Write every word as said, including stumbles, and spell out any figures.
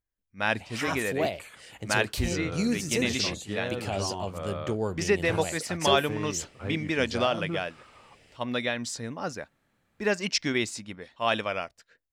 merkeze gelerek merkezi ve geneli şekillendirdi. Bize demokrasi malumunuz bin bir acılarla geldi. Tam da gelmiş sayılmaz ya. Biraz iç güveysi gibi hali var artık.